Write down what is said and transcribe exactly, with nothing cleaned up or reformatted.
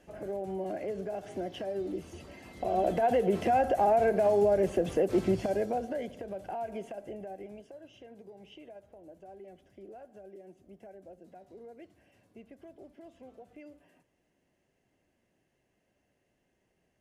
რომ ეს გახსნა ჩაივლის დადებითად არ გაუარესებს ეტიკ ვითარებას და იქნება კარგი საწინდარი იმისა, რომ შემდგომში, რა თქმა უნდა, ძალიან ფრთხილად, ძალიან ვითარებაზე დაკვირვებით, ვიფიქროთ უფრო სრულყოფილ